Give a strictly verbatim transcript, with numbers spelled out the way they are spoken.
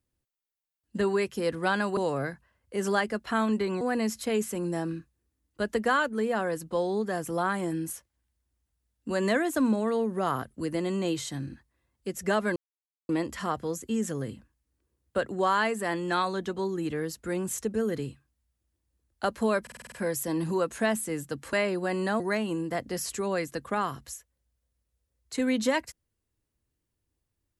The wicked run away is like a pounding wind is chasing them, but the godly are as bold as lions. When there is a moral rot within a nation, its government topples easily, but wise and knowledgeable leaders bring stability. A poor person who oppresses the poor when no rain that destroys the crops. To reject